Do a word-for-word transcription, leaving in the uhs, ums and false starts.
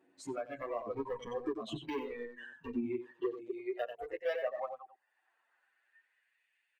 istilahnya kalau baru kontrol itu masuk di jadi jadi tanda petik ya gangguan